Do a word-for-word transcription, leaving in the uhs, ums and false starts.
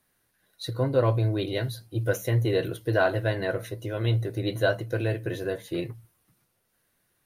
Secondo Robin Williams, i pazienti dell'ospedale vennero effettivamente utilizzati per le riprese del film.